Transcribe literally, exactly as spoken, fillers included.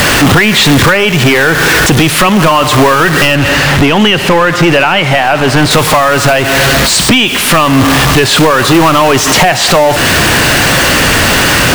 preached and prayed here to be from God's Word, and the only authority that I have is insofar as I speak from this Word. So you want to always test all